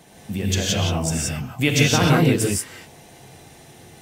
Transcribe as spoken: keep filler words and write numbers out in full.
Wieczerza razem. Wieczerzanie to jest